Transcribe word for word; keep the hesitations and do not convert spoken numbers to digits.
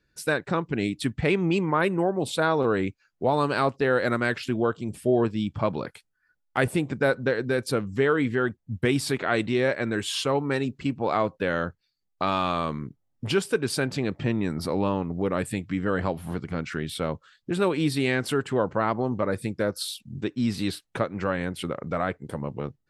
that company to pay me my normal salary while I'm out there and I'm actually working for the public. I think that, that, that that's a very, very basic idea. And there's so many people out there. Um, just the dissenting opinions alone would, I think, be very helpful for the country. So there's no easy answer to our problem, but I think that's the easiest cut and dry answer that, that I can come up with.